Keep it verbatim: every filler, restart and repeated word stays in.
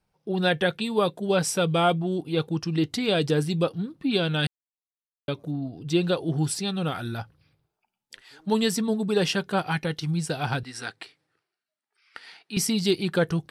unatakiwa kuwa sababu ya kutuletea jaziba mpya na ya kujenga uhusiano na Allah. Mwenyezi Mungu bila shaka atatimiza ahadi zake. Isije ikatokea